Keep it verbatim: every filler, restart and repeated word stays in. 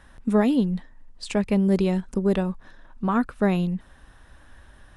"Vrain," struck in Lydia, the widow. "Mark Vrain."